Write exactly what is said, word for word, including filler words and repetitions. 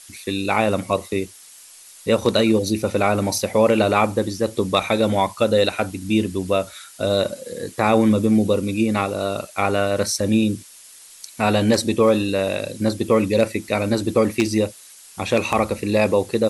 في العالم حرفيا، ياخد اي وظيفه في العالم. اصل حوار الالعاب ده بالذات تبقى حاجه معقده الى حد كبير، بيبقى آه، تعاون ما بين مبرمجين على على رسامين، على الناس بتوع ال- الناس بتوع الجرافيك، على الناس بتوع الفيزياء، عشان الحركه في اللعبه وكده.